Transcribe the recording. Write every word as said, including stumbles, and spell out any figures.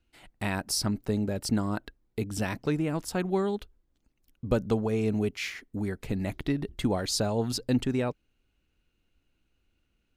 at something that's not exactly the outside world, but the way in which we're connected to ourselves and to the outside.